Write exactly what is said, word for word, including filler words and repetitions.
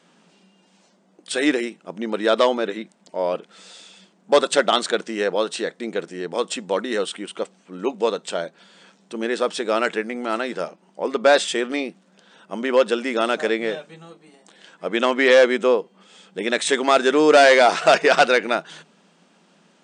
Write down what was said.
सही रही, अपनी मर्यादाओं में रही और बहुत अच्छा डांस करती है, बहुत अच्छी एक्टिंग करती है, बहुत अच्छी बॉडी है उसकी, उसका लुक बहुत अच्छा है। तो मेरे हिसाब से गाना ट्रेंडिंग में आना ही था। ऑल द बेस्ट शेरनी, हम भी बहुत जल्दी गाना करेंगे। अभिनव भी है, अभिनव भी है अभी तो, लेकिन अक्षय कुमार जरूर आएगा याद रखना।